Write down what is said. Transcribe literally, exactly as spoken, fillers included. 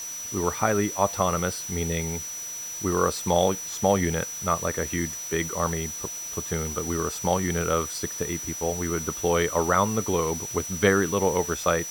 We were highly autonomous, meaning we were a small small unit, not like a huge, big army p- platoon, but we were a small unit of six to eight people. We would deploy around the globe with very little oversight